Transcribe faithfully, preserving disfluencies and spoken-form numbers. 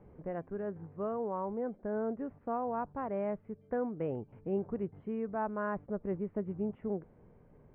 Temperaturas vão aumentando e o sol aparece também. Em Curitiba, a máxima prevista de vinte e um graus.